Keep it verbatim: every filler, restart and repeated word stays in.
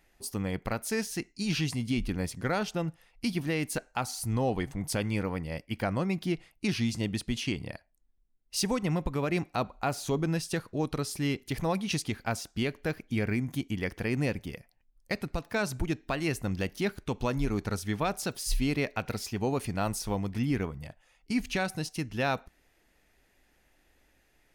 производственные процессы и жизнедеятельность граждан и является основой функционирования экономики и жизнеобеспечения. Сегодня мы поговорим об особенностях отрасли, технологических аспектах и рынке электроэнергии. Этот подкаст будет полезным для тех, кто планирует развиваться в сфере отраслевого финансового моделирования и, в частности, для